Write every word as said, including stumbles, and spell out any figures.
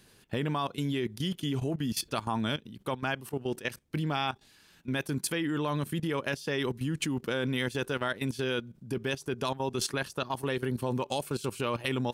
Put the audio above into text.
helemaal in je geeky hobby's te hangen. Je kan mij bijvoorbeeld echt prima met een twee uur lange video-essay op YouTube uh, neerzetten, waarin ze de beste dan wel de slechtste aflevering van The Office of zo helemaal